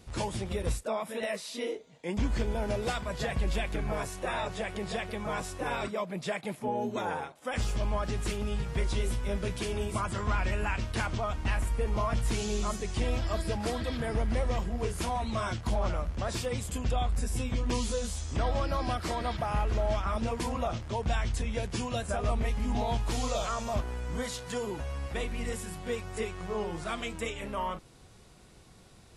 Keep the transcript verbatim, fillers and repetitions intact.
Coast and get a star for that shit. And you can learn a lot by jacking, jacking my style, jacking, jacking my style. Y'all been jacking for a while. Fresh from Argentina, bitches in bikinis, Maserati, La Capa, Aston Martini. I'm the king of the mundo, mirror, mirror, who is on my corner? My shade's too dark to see you losers. No one on my corner, by law, I'm the ruler. Go back to your jeweler, tell her make you more cooler. I'm a rich dude, baby, this is big dick rules. I ain't dating on